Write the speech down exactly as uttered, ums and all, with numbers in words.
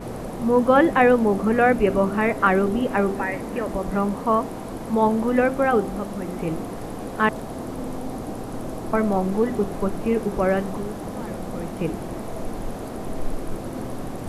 মোগল আৰু মোঘলৰ ব্যৱহাৰ আৰবী আৰু পাৰ্চী অপভ্ৰংশ মংগোলৰ পৰা উদ্ভৱ হৈছিল আৰু মংগোল উৎপত্তিৰ ওপৰত গুৰুত্ব আৰোপ কৰিছিল।